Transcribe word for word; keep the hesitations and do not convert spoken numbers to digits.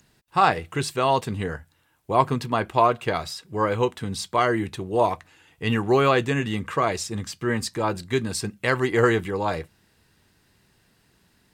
Hi, Chris Valentin here. Welcome to my podcast, where I hope to inspire you to walk in your royal identity in Christ and experience God's goodness in every area of your life.